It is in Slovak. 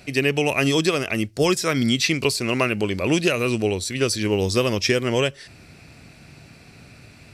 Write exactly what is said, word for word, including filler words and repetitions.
kde nebolo ani oddelené, ani policajtami, ničím, proste normálne boli iba ľudia a zrazu bolo, si videl si, že bolo zeleno-čierne more.